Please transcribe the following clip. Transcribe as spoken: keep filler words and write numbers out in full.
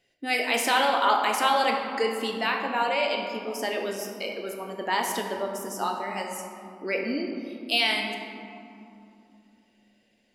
No, I, I saw a, I saw a lot of good feedback about it, and people said it was it was one of the best of the books this author has written. And